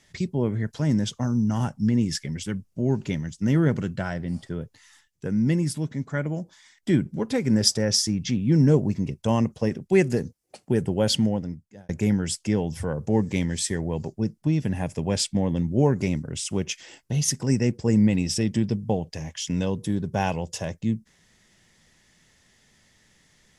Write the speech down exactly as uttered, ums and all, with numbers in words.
people over here playing this are not minis gamers. They're board gamers, and they were able to dive into it. The minis look incredible. Dude, we're taking this to S C G. You know we can get Dawn to play. We have the we have the Westmoreland uh, Gamers Guild for our board gamers here, Will, but we, we even have the Westmoreland War Gamers, which basically they play minis. They do the bolt action. They'll do the battle tech. You